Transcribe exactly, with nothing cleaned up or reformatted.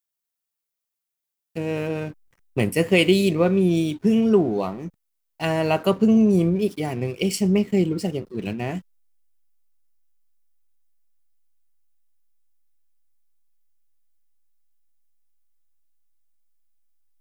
เออเหมือนจะเคยได้ยินว่ามีพึ่งหลวงอ่าแล้วก็พึ่งมิ้มอีกอย่างหนึ่งเอ๊ะฉันไม่เคยรู้จักอย่างอื่นแล้วนะ